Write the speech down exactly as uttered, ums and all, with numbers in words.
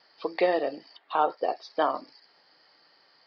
forgotten how that's done.